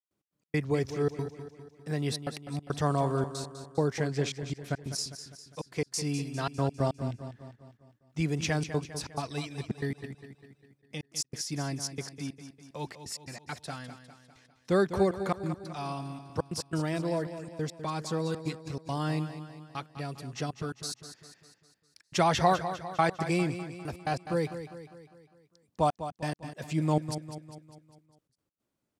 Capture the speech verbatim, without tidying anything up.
midway through, and then you start to get more turnovers, poor transition defense. O K C, nine oh run. DiVincenzo gets hot late in the period. And it's sixty-nine sixty. O K C at halftime. Third quarter comes. Um, Brunson and Randall are getting their spots early, getting to the line, knocking down some jumpers. Josh Hart tied the game on a fast break. But then a few moments